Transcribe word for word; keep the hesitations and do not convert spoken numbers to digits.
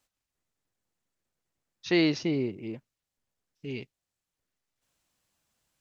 Sí, sí, y- sí.